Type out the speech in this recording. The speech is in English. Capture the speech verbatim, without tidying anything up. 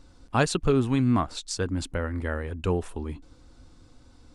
"I suppose we must," said Miss Berengaria dolefully.